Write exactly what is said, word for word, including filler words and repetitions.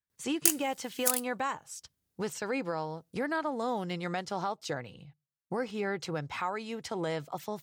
so you can get to feeling your best. With Cerebral, you're not alone in your mental health journey. We're here to empower you to live a fulfilled